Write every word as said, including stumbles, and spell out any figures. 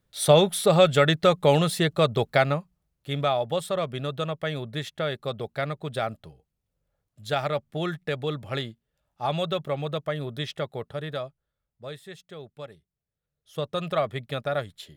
ସଉକ୍ ସହ ଜଡ଼ିତ କୌଣସି ଏକ ଦୋକାନ କିମ୍ବା ଅବସର ବିନୋଦନ ପାଇଁ ଉଦ୍ଦିଷ୍ଟ ଏକ ଦୋକାନକୁ ଯାଆନ୍ତୁ, ଯାହାର ପୁଲ୍ ଟେବୁଲ୍ ଭଳି ଆମୋଦପ୍ରମୋଦ ପାଇଁ ଉଦ୍ଦିଷ୍ଟ କୋଠରୀର ବୈଶିଷ୍ଟ୍ୟ ଉପରେ ସ୍ୱତନ୍ତ୍ର ଅଭିଜ୍ଞତା ରହିଛି ।